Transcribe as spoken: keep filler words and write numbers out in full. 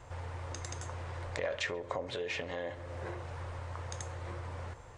the actual composition here.